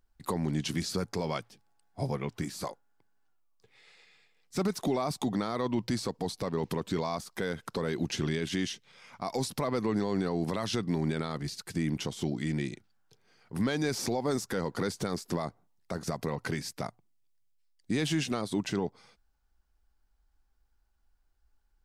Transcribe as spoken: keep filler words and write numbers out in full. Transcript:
Komu nič vysvetľovať, hovoril Tiso. Sebeckú lásku k národu Tiso postavil proti láske, ktorej učil Ježiš, a ospravedlnil ňou vražednú nenávisť k tým, čo sú iní. V mene slovenského kresťanstva tak zaprel Krista. Ježiš nás učil